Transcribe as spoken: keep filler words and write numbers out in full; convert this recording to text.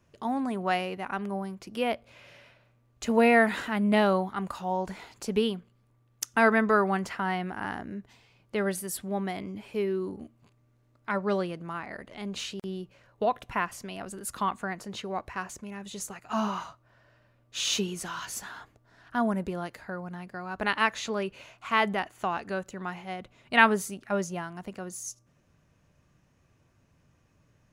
only way that I'm going to get to where I know I'm called to be. I remember one time um, there was this woman who I really admired, and she walked past me. I was at this conference, and she walked past me, and I was just like, oh, she's awesome. I want to be like her when I grow up. And I actually had that thought go through my head. And I was I was young. I think I was